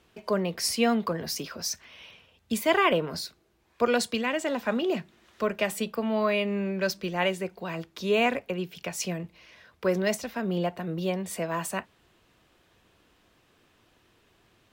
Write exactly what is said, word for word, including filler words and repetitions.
conexión con los hijos. Y cerraremos por los pilares de la familia, porque así como en los pilares de cualquier edificación, pues nuestra familia también se basa